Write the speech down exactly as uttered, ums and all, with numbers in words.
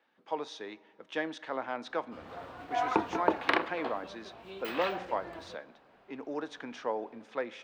policy of James Callaghan's government, which was to try to keep pay rises below five percent in order to control inflation.